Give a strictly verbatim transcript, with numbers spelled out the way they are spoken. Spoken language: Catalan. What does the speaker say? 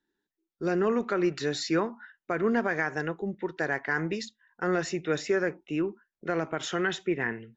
La no localització per una vegada no comportarà canvis en la situació d'actiu de la persona aspirant.